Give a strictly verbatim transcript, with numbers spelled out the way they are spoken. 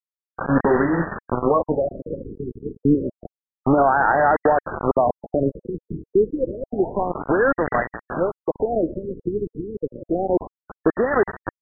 movies. What was that? No, I, I watched about twenty. It's weird, like, the family, the damage